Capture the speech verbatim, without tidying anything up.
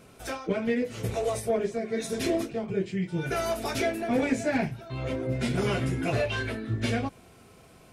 One minute, forty seconds, you can play three, two. How is that?